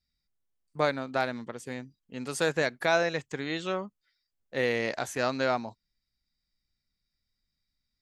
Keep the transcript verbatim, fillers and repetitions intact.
Bueno, dale, me parece bien. Y entonces de acá del estribillo, eh, ¿hacia dónde vamos?